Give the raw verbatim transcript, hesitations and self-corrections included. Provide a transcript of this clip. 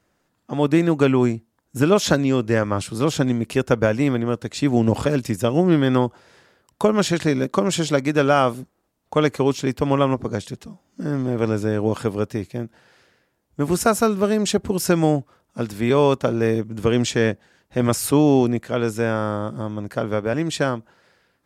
המודיעין הוא גלוי. זה לא שאני יודע משהו, זה לא שאני מכיר את הבעלים, אני אומר, תקשיבו, הוא נוכל, תיזהרו ממנו. כל מה שיש לי, כל מה שיש להגיד עליו, כל היכרות שלי איתו, מעולם לא פגשתי אותו. מעבר לזה אירוע חברתי, כן? מבוסס על דברים שפורסמו, על תביעות, על דברים שהם עשו, נקרא לזה המנכ"ל והבעלים שם.